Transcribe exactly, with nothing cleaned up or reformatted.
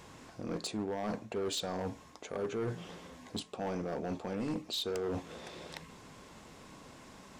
And my two watt Duracell charger is pulling about one point eight, so